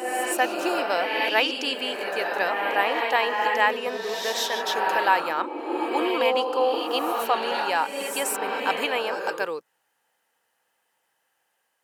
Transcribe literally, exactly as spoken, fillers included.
सद्यैव रै TV इत्यत्र Prime time Italian Doordarshan शृङ्खलायाम् un medico in फमिल्या इत्यस्मिन् अभिनयम् अकरोत्।